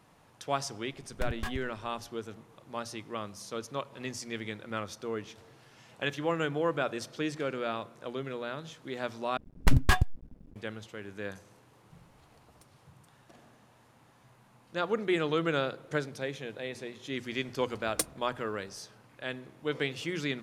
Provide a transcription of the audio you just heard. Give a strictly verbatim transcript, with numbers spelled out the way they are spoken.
twice a week. It's about a year and a half's worth of MySeq runs, so it's not an insignificant amount of storage. And if you want to know more about this, please go to our Illumina Lounge. We have live demonstrated there. Now, it wouldn't be an Illumina presentation at A S H G if we didn't talk about microarrays. And we've been hugely involved